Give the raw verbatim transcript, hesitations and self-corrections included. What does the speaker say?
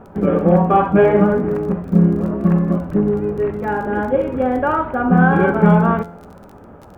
Je vois ta terre. Le canari vient dans sa main. Le canari